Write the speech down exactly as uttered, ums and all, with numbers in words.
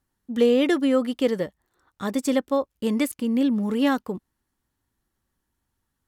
Blade ഉപയോഗിക്കരുത്. അത് ചിലപ്പോ എൻറെ സ്കിന്നിൽ മുറിയാക്കും.